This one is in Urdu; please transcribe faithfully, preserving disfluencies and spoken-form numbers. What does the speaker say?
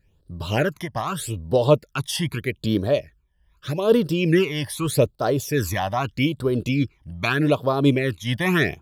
بھارت کے پاس بہت اچھی کرکٹ ٹیم ہے۔ ہماری ٹیم نے ایک سو ستائیس سے زیادہ ٹی ٹوئنٹی بین الاقوامی میچ جیتے ہیں۔